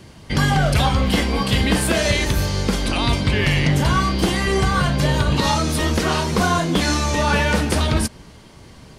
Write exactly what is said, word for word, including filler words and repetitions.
Tom King will keep me safe. Tom King. Tom King, lockdown. Arms will drop on you. I am Thomas.